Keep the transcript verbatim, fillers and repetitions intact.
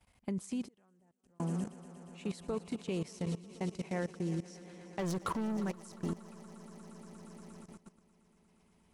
And seated on that throne, she spoke to Jason and to Heracles as a queen might speak.